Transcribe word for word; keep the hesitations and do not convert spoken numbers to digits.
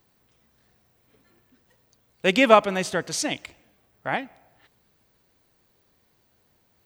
They give up and they start to sink, right?